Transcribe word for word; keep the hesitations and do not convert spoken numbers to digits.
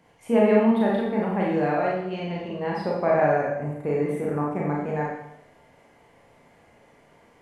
Sí, había un muchacho que nos ayudaba allí en el gimnasio para este, decirnos qué máquina.